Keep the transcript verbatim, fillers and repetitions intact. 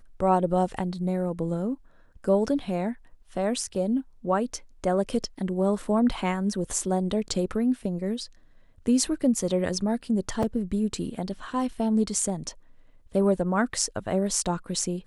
broad above and narrow below, golden hair, fair skin, white, delicate, and well-formed hands with slender, tapering fingers. These were considered as marking the type of beauty and of high family descent. They were the marks of aristocracy.